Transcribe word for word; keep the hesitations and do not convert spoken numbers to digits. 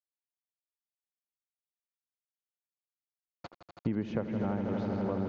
Hebrews chapter nine, verses eleven